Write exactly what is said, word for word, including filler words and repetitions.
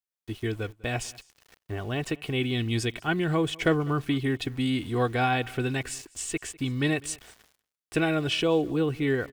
to hear the best in Atlantic Canadian music. I'm your host, Trevor Murphy, here to be your guide for the next sixty minutes. Tonight on the show, we'll hear